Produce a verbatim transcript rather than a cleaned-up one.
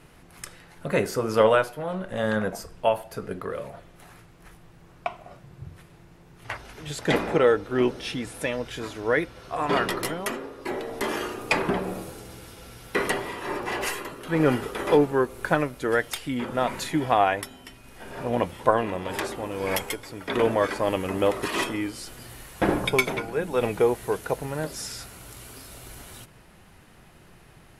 Okay, so this is our last one, and it's off to the grill. We're just going to put our grilled cheese sandwiches right on our grill. Putting them over kind of direct heat, not too high. I don't want to burn them, I just want to uh, get some grill marks on them and melt the cheese. Close the lid, let them go for a couple minutes.